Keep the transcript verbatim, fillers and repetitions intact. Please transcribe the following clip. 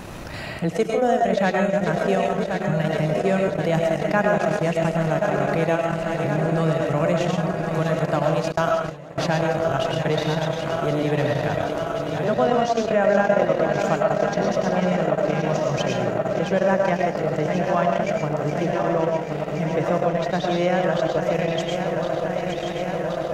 El Círculo de Empresarios nació con la intención de acercar la sociedad española a lo que era el mundo del progreso, con el protagonista empresario, las empresas y el libre mercado. No podemos siempre hablar de lo que nos falta, pensemos también en lo que hemos conseguido. Es verdad que hace treinta y cinco años, cuando el Círculo empezó con estas ideas, la situación en España